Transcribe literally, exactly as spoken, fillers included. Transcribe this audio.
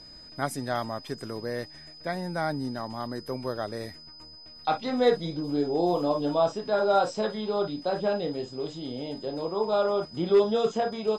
နားဆင်ကြရမှာဖြစ်တယ်လို့ပဲတိုင်းရင်းသားညီနောင်မဟာမိတ်သုံးဘက်ကလည်းအပြစ်မဲ့ပြည်သူတွေကိုနော်မြန်မာစစ်တပ်ကဆက်ပြီးတော့ဒီတပ်ဖြတ်နေမယ်ဆိုလို့ရှိရင်ကျွန်တော်တို့ကတော့ဒီလိုမျိုးဆက်ပြီးတော့